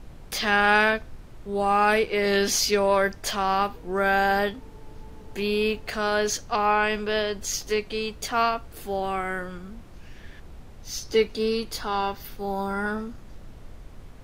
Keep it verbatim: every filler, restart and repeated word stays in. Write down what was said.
Tag, why is your top red? Because I'm in sticky top form. Sticky top form.